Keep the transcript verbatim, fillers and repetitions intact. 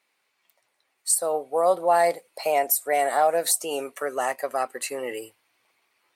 So Worldwide Pants ran out of steam for lack of opportunity.